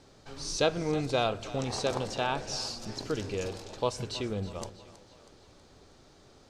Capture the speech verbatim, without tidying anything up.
Seven wounds out of twenty-seven attacks. It's pretty good, plus the two invuln.